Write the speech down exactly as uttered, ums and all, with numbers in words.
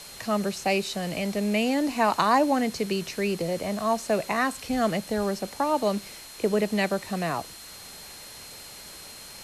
conversation and demand how I wanted to be treated, and also ask him if there was a problem, it would have never come out.